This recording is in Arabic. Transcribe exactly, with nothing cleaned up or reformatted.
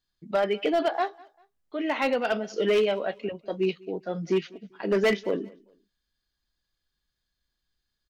بعد كده بقى كل حاجة بقى مسؤولية وأكل وطبيخ وتنظيف وحاجة زي الفل.